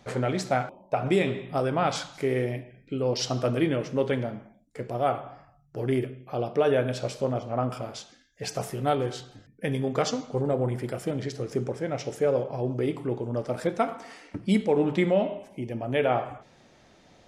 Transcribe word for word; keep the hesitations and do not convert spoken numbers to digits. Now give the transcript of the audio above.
Nacionalista también, además, que los santanderinos no tengan que pagar por ir a la playa en esas zonas naranjas estacionales, en ningún caso, con una bonificación, insisto, del cien por cien asociado a un vehículo con una tarjeta. Y por último, y de manera